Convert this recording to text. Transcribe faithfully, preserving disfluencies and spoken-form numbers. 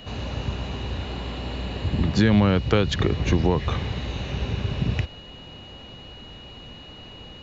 Где моя тачка, чувак?